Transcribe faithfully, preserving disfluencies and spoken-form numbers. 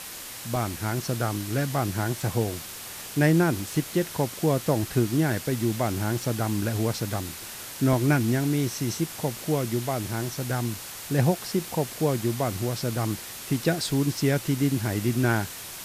บ้านหางสะดำและบ้านหางสะโหงในนั้นสิบเจ็ดครอบครัวต้องถูกย้ายไปอยู่บ้านหางสะดำและหัวสะดำนอกนั้นยังมีสี่สิบครอบครัวอยู่บ้านหางสะดำและหกสิบครอบครัวอยู่บ้านหัวสะดำที่จะสูญเสียที่ดินไหดินนา